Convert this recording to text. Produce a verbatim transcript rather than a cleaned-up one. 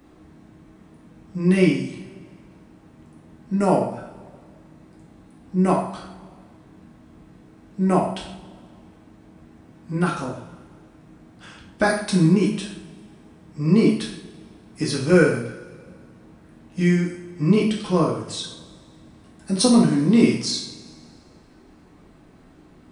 knee, knob, knock, knot, knuckle. Back to knit. Knit is a verb. You knit clothes. And someone who knits